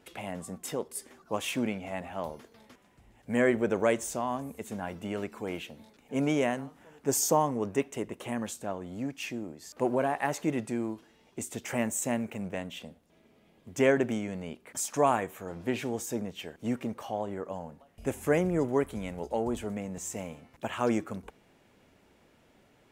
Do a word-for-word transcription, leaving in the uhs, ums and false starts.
pans and tilts while shooting handheld. Married with the right song, it's an ideal equation. In the end, the song will dictate the camera style you choose. But what I ask you to do is to transcend convention. Dare to be unique. Strive for a visual signature you can call your own. The frame you're working in will always remain the same, but how you compose